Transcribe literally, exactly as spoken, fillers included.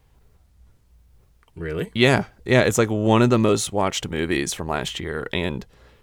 Really? Yeah. Yeah. It's like one of the most watched movies from last year. And